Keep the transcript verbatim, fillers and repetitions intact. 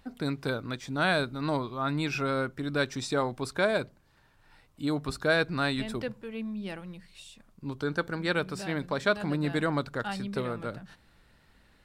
ТНТ начинает, ну, они же передачу себя выпускают и выпускают на YouTube. ТНТ Премьер у них еще. Ну, ТНТ Премьер — это да, стриминг-площадка, да, мы да, не берем это как да, ТВ, да. Это.